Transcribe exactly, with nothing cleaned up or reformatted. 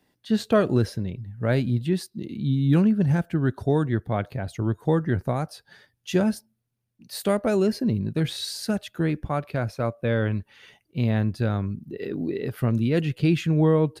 just start listening, right? You just, you don't even have to record your podcast or record your thoughts. Just start by listening. There's such great podcasts out there, and, and um, from the education world